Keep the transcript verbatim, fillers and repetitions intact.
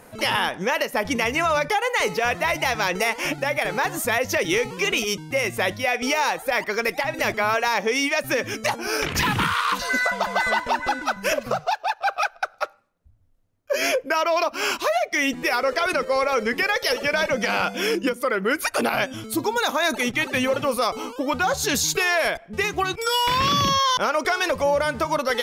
あまだ先何もわからない状態だもんね。だからまず最初ゆっくり行って先浴びよう。さあここで神の甲羅振ります。邪魔なるほど、早く行ってあの神の甲羅を抜けなきゃいけないのか。いやそれむずくない？そこまで早く行けって言われてもさ、ここダッシュしてでこれあの亀の甲羅のところだけ